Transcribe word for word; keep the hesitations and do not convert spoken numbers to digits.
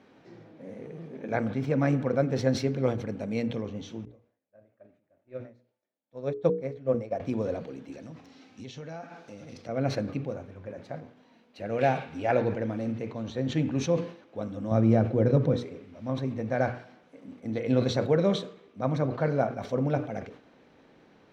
Eh, las noticias más importantes sean siempre los enfrentamientos, los insultos, las descalificaciones, todo esto que es lo negativo de la política, ¿no? Y eso era, eh, estaba en las antípodas de lo que era Charo. Charo era diálogo permanente, consenso, incluso cuando no había acuerdo, pues eh, vamos a intentar, a, en, en los desacuerdos, vamos a buscar la, las fórmulas para que